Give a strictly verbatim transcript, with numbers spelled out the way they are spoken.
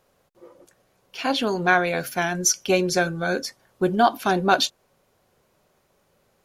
Casual Mario fans, GameZone wrote, would not find much